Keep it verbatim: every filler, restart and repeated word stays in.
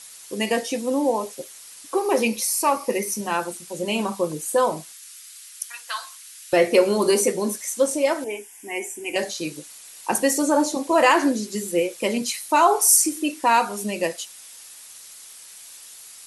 o negativo no outro. Como a gente só selecionava sem fazer nenhuma correção, então vai ter um ou dois segundos que você ia ver, né, esse negativo. As pessoas, elas tinham coragem de dizer que a gente falsificava os negativos.